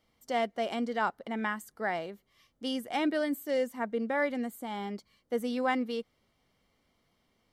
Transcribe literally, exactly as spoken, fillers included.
Instead, they ended up in a mass grave. These ambulances have been buried in the sand. There's a U N vehicle